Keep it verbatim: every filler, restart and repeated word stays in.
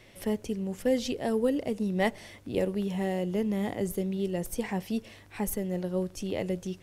الوفاة المفاجئة والأليمة يرويها لنا الزميل الصحفي حسن الغوتي الذي